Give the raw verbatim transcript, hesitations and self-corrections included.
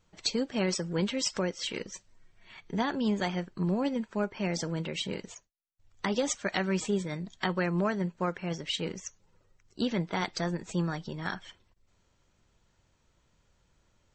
two pairs of winter sports shoes. That means I have more than four pairs of winter shoes. I guess for every season, I wear more than four pairs of shoes. Even that doesn't seem like enough.